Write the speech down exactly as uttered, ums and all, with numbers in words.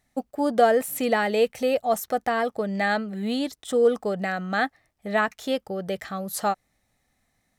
उक्कुदल शिलालेखले अस्पतालको नाम वीर चोलको नाममा राखिएको देखाउँछ।